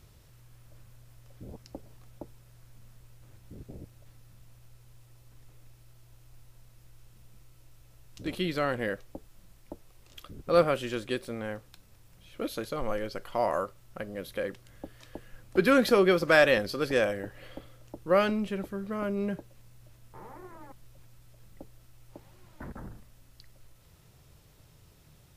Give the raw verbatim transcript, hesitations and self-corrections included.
The keys aren't here. I love how she just gets in there. She's supposed to say something like it's a car. I can escape. But doing so will give us a bad end, so let's get out of here. Run, Jennifer, run.